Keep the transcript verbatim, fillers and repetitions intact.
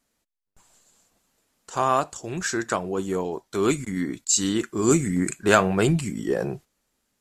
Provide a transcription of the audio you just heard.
他同时掌握有德语及俄语两门语言。